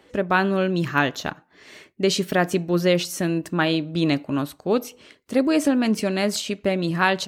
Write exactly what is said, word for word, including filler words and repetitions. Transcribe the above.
despre banul Mihalcea. Deși frații Buzești sunt mai bine cunoscuți, trebuie să-l menționez și pe Mihalcea